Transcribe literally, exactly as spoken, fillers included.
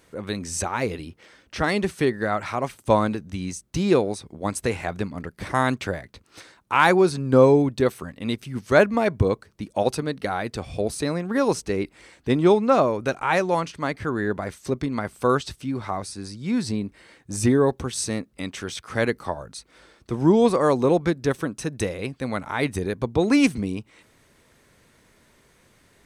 of anxiety trying to figure out how to fund these deals once they have them under contract. I was no different. And if you've read my book, The Ultimate Guide to Wholesaling Real Estate, then you'll know that I launched my career by flipping my first few houses using zero percent interest credit cards. The rules are a little bit different today than when I did it, but believe me,